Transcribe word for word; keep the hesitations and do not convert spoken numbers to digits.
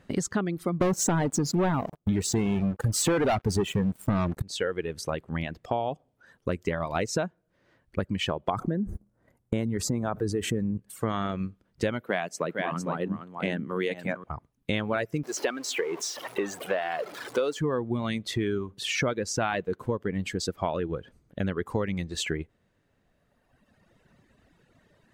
is coming from both sides as well. You're seeing concerted opposition from conservatives like Rand Paul, like Darrell Issa, like Michelle Bachmann, and you're seeing opposition from Democrats like Ron Wyden and Maria Cantwell. And what I think this demonstrates is that those who are willing to shrug aside the corporate interests of Hollywood and the recording industry